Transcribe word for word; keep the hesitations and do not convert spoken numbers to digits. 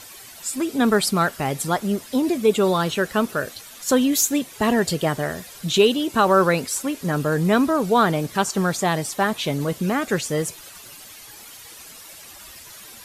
Sleep Number smart beds let you individualize your comfort, so you sleep better together. J D Power ranks Sleep Number number one in customer satisfaction with mattresses